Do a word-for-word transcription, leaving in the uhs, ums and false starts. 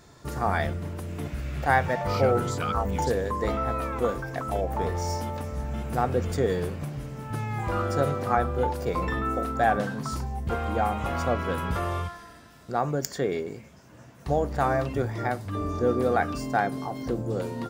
time. Time at home after they have worked at office. Number two, term time working for parents with young children. Number three, more time to have the relaxed time after work